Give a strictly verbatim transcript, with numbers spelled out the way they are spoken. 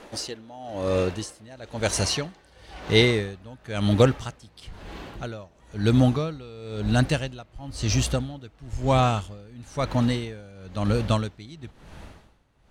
essentiellement euh, destiné à la conversation et euh, donc un mongol pratique. Alors, le mongol, euh, l'intérêt de l'apprendre, c'est justement de pouvoir, euh, une fois qu'on est euh, dans, le, dans le pays, de